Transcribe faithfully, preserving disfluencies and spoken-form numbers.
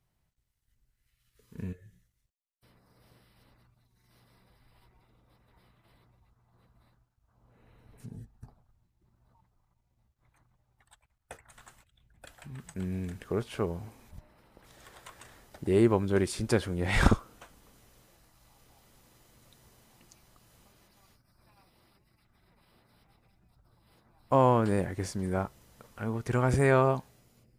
음, 음, 그렇죠. 예의 범절이 진짜 중요해요. 어, 네, 알겠습니다. 아이고, 들어가세요.